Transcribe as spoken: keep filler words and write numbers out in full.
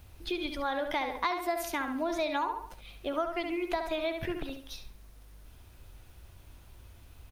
L'étude du droit local alsacien-mosellan est reconnue d'intérêt public.